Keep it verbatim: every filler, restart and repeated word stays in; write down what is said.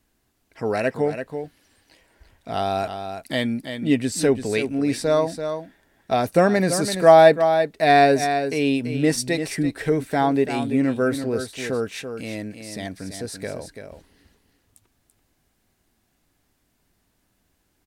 heretical, heretical. Uh, uh, and and you know, just so just blatantly so. so. Uh, Thurman uh, is Thurman described, is described as, as a, a mystic, mystic who co-founded a Universalist, Universalist church, church in, in San Francisco. San Francisco.